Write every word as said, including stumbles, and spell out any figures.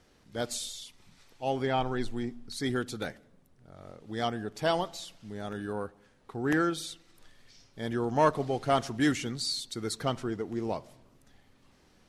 That's all the honorees we see here today. Uh, we honor your talents, we honor your careers, and your remarkable contributions to this country that we love.